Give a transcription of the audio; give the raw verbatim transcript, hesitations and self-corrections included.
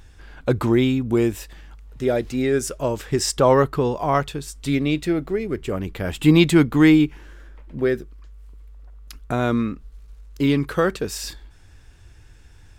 agree with the ideas of historical artists? Do you need to agree with Johnny Cash? Do you need to agree with um, Ian Curtis?